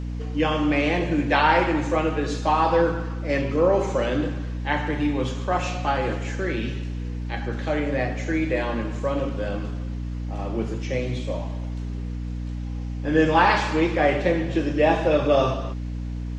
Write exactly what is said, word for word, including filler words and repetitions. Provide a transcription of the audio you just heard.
young man who died in front of his father and girlfriend after he was crushed by a tree, after cutting that tree down in front of them uh, with a chainsaw. And then last week I attended to the death of a